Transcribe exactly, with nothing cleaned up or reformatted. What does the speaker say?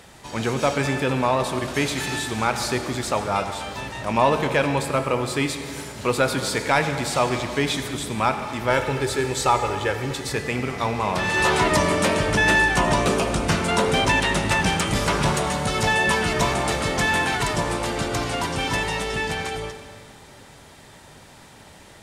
onde eu vou estar apresentando uma aula sobre peixe e frutos do mar secos e salgados. É uma aula que eu quero mostrar para vocês o processo de secagem de salga de peixe e frutos do mar e vai acontecer no sábado, dia vinte de setembro, a uma hora.